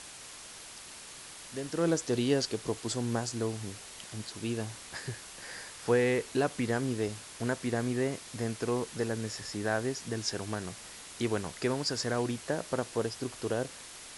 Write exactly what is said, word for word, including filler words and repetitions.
Dentro de las teorías que propuso Maslow en su vida fue la pirámide, una pirámide dentro de las necesidades del ser humano. Y bueno, ¿qué vamos a hacer ahorita para poder estructurar